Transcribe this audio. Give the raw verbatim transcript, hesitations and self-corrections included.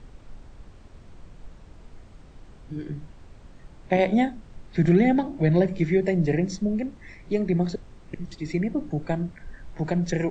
Mm-mm. Kayaknya judulnya emang When Life Give You Tangerines, mungkin yang dimaksud di sini tuh bukan bukan jeruk